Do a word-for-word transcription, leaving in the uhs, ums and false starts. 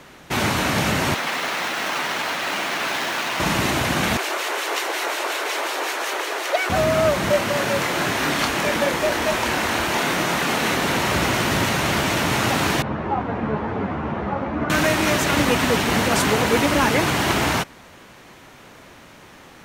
Video बना रहे हैं।